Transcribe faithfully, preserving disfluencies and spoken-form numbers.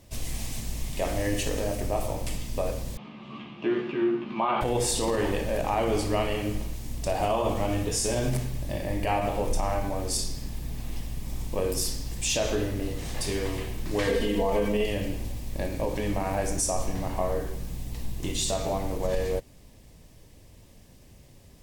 got married shortly after Bethel. But through through my whole story, I was running to hell and running to sin, and God the whole time was was shepherding me to where He wanted me, and, and opening my eyes and softening my heart each step along the way.